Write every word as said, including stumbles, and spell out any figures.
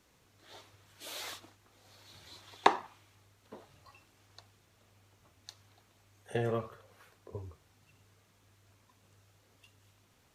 ايه رايك؟